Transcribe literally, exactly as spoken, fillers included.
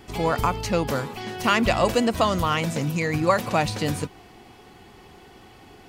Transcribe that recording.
for October. Time to open the phone lines and hear your questions.